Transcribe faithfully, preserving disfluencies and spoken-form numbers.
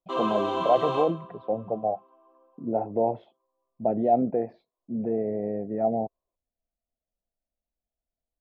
como el racquetball, que son como las dos variantes de, digamos,